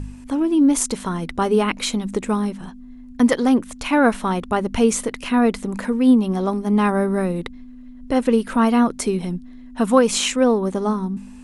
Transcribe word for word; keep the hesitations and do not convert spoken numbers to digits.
Thoroughly mystified by the action of the driver, and at length terrified by the pace that carried them careening along the narrow road, Beverly cried out to him, her voice shrill with alarm.